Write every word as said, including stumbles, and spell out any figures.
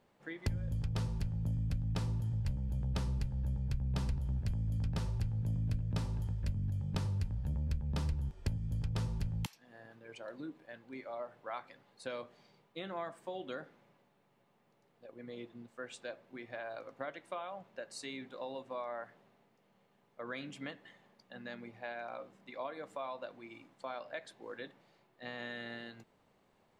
preview it. And there's our loop, and we are rocking. So in our folder that we made in the first step, we have a project file that saved all of our arrangement, and then we have the audio file that we file exported, and